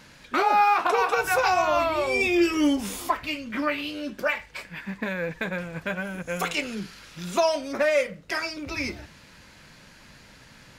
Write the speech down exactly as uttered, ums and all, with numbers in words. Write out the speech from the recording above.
Oh, you fucking green prick! Fucking long-haired, gangly.